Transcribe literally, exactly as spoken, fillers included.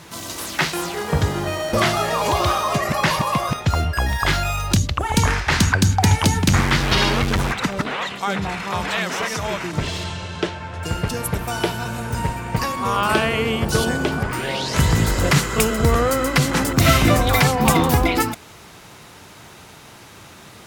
I don't set the world